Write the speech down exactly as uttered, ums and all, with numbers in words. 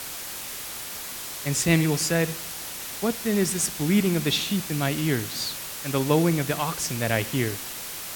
And Samuel said, "What then is this bleating of the sheep in my ears, and the lowing of the oxen that I hear?"